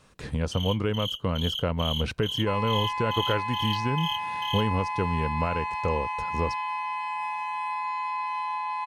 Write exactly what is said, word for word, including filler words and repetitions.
Ja som Ondrej Macko a dneska mám špeciálneho hostia ako každý týždeň. Mojím hosťom je Marek Tóth zo